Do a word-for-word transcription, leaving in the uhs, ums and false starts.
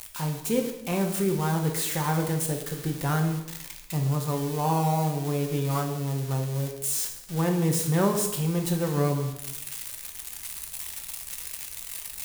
I did every wild extravagance that could be done and was a long way beyond my wits when Miss Mills came into the room.